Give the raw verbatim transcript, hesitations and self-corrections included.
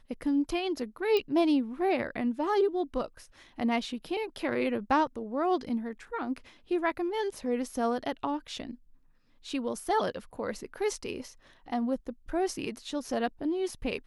It contains a great many rare and valuable books, and as she can't carry it about the world in her trunk, he recommends her to sell it at auction. She will sell it, of course, at Christie's, and with the proceeds she'll set up a newspaper